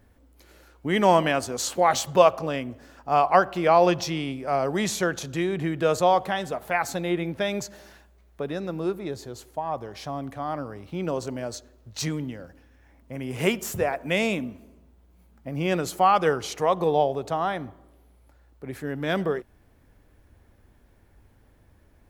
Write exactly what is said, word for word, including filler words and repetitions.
We know him as a swashbuckling uh, archaeology uh, research dude who does all kinds of fascinating things. But in the movie is his father, Sean Connery. He knows him as Junior. And he hates that name. And he and his father struggle all the time. But if you remember,